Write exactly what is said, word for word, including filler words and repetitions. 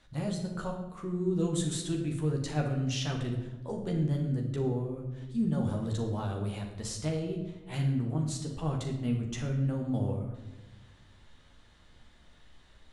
And as the cock crew, those who stood before the tavern shouted, "Open then the door, you know how little while we have to stay, and once departed may return no more."